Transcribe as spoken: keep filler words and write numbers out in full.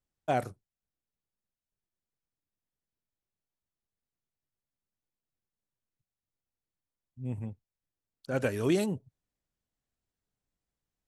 Claro. Ujú. ¿Te ha ido bien?